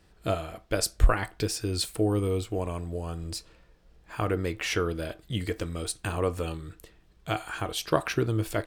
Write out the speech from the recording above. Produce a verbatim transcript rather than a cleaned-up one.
uh, best practices for those one-on-ones, how to make sure that you get the most out of them, uh, how to structure them effectively.